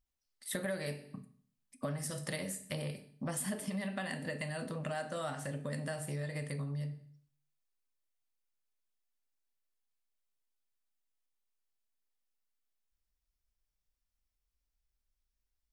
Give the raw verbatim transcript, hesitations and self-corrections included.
Yo creo que con esos tres eh, vas a tener para entretenerte un rato, hacer cuentas y ver qué te conviene.